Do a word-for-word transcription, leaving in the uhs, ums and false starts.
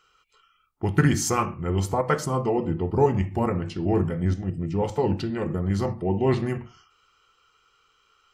Pod tri. San. Nedostatak sna dovodi do brojnih poremećaja u organizmu, između ostalog čini organizam podložnim